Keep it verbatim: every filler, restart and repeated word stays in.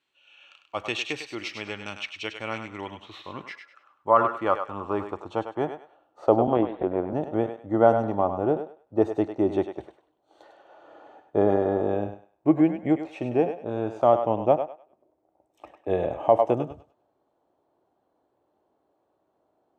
Ateşkes görüşmelerinden çıkacak herhangi bir olumsuz sonuç, varlık fiyatlarını zayıflatacak ve savunma ilkelerini ve güvenli limanları destekleyecektir. Ee, bugün yurt içinde e, saat onda e, haftanın